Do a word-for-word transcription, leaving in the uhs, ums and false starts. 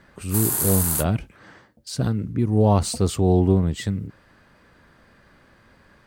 dokuzu on der. Sen bir ruh hastası olduğun için